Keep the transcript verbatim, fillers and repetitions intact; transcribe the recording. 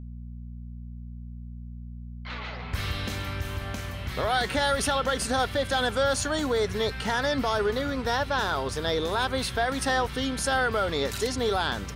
Mariah Carey celebrated her fifth anniversary with Nick Cannon by renewing their vows in a lavish fairy tale themed ceremony at Disneyland.